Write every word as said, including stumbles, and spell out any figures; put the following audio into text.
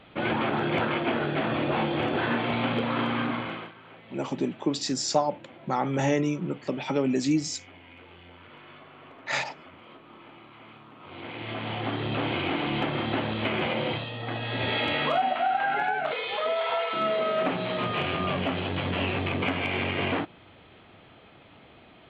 وناخد الكرسي الصعب مع عم هاني ونطلب الحجر اللذيذ.